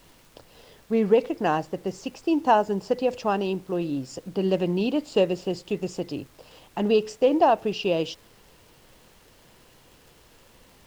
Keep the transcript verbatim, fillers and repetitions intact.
We recognize that the sixteen thousand City of Tshwane employees deliver needed services to the city, and we extend our appreciation